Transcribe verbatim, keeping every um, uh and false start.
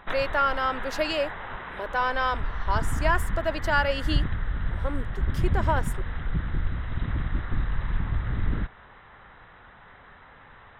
विक्रेतानां विषये मतानां हास्यास्पदविचारैः अहं दुःखितः अस्मि।